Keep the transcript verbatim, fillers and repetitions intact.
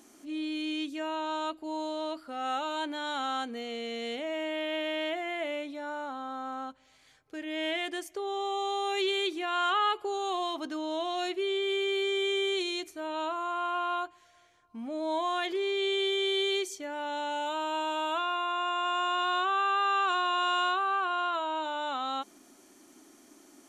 я кохана нея, предстої, яко вдовіца, молися.